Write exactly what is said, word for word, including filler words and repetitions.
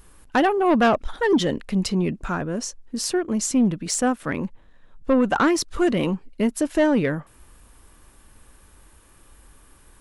"I don't know about pungent," continued Pybus, who certainly seemed to be suffering, "but with ice pudding, it's a failure."